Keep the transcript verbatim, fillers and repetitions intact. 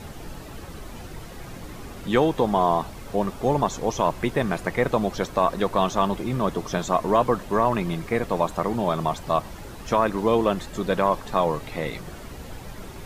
Joutomaa on kolmas osa pitemmästä kertomuksesta, joka on saanut innoituksensa Robert Browningin kertovasta runoelmasta Childe Roland to the Dark Tower Came.